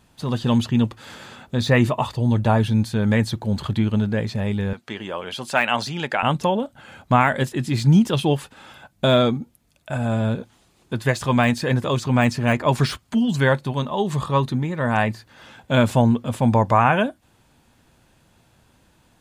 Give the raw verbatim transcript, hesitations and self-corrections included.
Stel dat je dan misschien op zevenhonderdduizend, achthonderdduizend mensen komt gedurende deze hele periode. Dus dat zijn aanzienlijke aantallen. Maar het, het is niet alsof uh, uh, het West-Romeinse en het Oost-Romeinse Rijk overspoeld werd door een overgrote meerderheid uh, van, uh, van barbaren.